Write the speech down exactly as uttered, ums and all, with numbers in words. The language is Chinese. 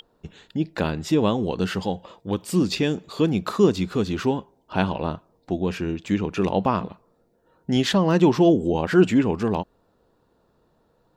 你感谢完我的时候，我自谦和你客气客气说还好啦，不过是举手之劳罢了。你上来就说我是举手之劳，